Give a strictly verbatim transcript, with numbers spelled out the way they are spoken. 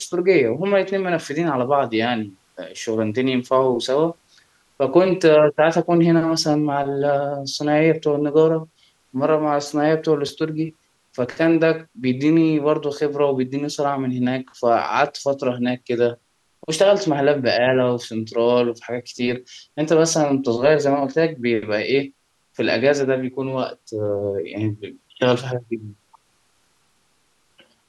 استراتيجية، وهُم الاتنين منفّذين على بعض يعني، الشغلانتين ينفعوا سوا، فكنت ساعات أكون هنا مثلًا مع ال الصنايعية بتوع النجارة، مرّة مع الصنايعية بتوع الإستورجي، فكان ده بيدّيني برضه خبرة وبيدّيني صراحة من هناك، فقعدت فترة هناك كده، واشتغلت محلات بقالة وفي سنترال وفي حاجات كتير. أنت مثلًا وأنت صغير زي ما قُلت لك بيبقى إيه، في الأجازة ده بيكون وقت يعني ب بتشتغل في حاجات جديدة.